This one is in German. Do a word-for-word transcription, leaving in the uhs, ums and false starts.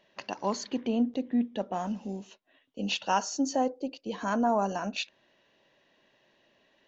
Der ausgedehnte Güterbahnhof, den straßenseitig die Hanauer Landstraße